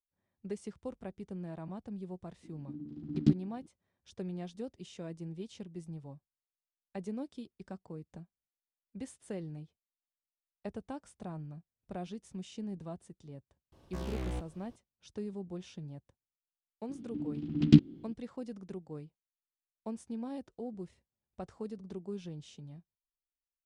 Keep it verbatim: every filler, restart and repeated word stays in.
до сих пор пропитанный ароматом его парфюма, и понимать, что меня ждет еще один вечер без него. Одинокий и какой-то бесцельный. Это так странно, прожить с мужчиной двадцать лет, и вдруг осознать, что его больше нет. Он с другой. Он приходит к другой. Он снимает обувь, подходит к другой женщине.